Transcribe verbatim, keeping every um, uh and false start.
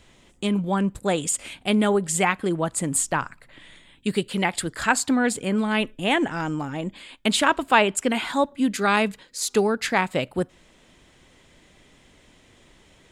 in one place and know exactly what's in stock. You could connect with customers inline and online, and Shopify, it's going to help you drive store traffic with